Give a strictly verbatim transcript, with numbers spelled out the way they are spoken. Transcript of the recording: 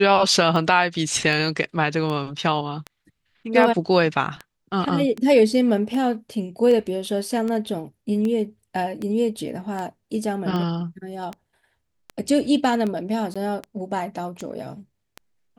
需要省很大一笔钱给买这个门票吗？应该对，不贵吧？嗯它嗯它有些门票挺贵的，比如说像那种音乐呃音乐节的话，一张门票好嗯。像要，呃就一般的门票好像要五百刀左右。